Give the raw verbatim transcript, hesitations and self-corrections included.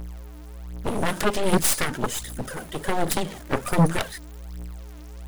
He rapidly established the practicality of compact